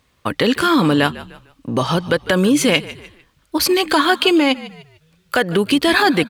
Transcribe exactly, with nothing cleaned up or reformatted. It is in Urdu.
ہوٹل کا عملہ بہت بدتمیز ہے۔ اس نے کہا کہ میں کدو کی طرح دکھ